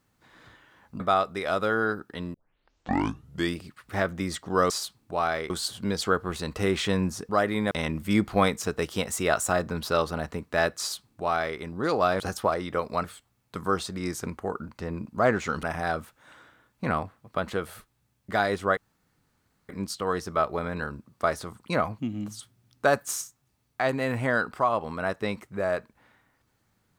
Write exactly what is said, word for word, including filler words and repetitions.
About the other, and they have these gross white misrepresentations, writing and viewpoints that they can't see outside themselves. And I think that's why in real life, that's why you don't want diversity is important in writers' rooms. I have, you know, a bunch of guys writing stories about women or vice versa, you know, mm-hmm. that's an inherent problem. And I think that